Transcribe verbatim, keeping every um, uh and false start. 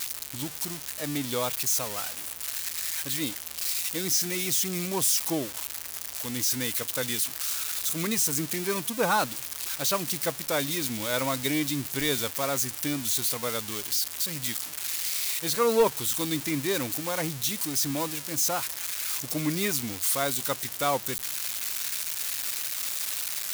Lucro é melhor que salário. Adivinha, eu ensinei isso em Moscou, quando ensinei capitalismo. Os comunistas entenderam tudo errado. Achavam que capitalismo era uma grande empresa parasitando seus trabalhadores. Isso é ridículo. Eles ficaram loucos quando entenderam como era ridículo esse modo de pensar. O comunismo faz o capital per...